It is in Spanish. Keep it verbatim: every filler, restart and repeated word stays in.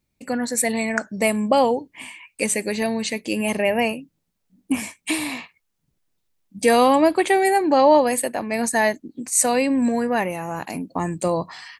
Si conoces el género Dembow, que se escucha mucho aquí en R D. Yo me escucho mi Dembow a veces también, o sea, soy muy variada en cuanto